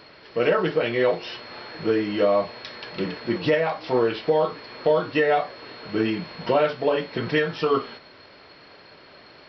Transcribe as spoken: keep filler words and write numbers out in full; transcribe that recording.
But everything else, the uh, the, the gap for a spark spark gap, the glass plate condenser,